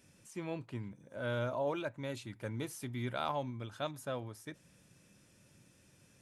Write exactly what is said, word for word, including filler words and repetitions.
ميسي ممكن آه، اقول لك ماشي، كان ميسي بيرقعهم بالخمسة والست.